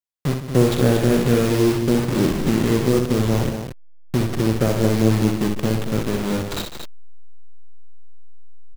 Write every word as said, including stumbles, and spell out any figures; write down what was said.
Provided the movement would be able to lock into government digital surveillance.